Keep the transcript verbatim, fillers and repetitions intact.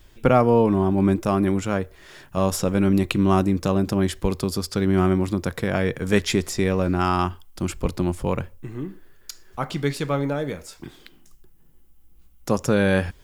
prípravou, no a momentálne už aj sa venujem nejakým mladým talentovaným športovcom, s ktorými máme možno také aj väčšie ciele na tom športovom fóre. Uh-huh. Aký beh ťa baví najviac? Toto je